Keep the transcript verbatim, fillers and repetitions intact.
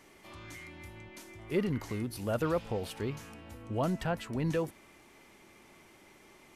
It includes leather upholstery, one-touch window,